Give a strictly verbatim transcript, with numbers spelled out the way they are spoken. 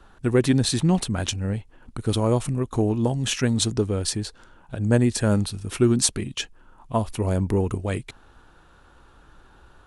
The readiness is not imaginary, because I often recall long strings of the verses and many turns of the fluent speech after I am broad awake.